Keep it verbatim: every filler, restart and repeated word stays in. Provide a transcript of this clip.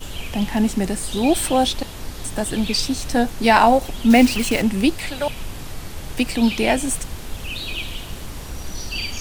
dann kann ich mir das so vorstellen, dass in Geschichte ja auch menschliche Entwicklung, Entwicklung der Systeme